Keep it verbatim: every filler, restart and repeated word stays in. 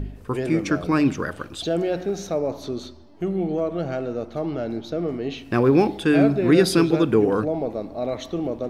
for future claims reference. Now we want to reassemble the door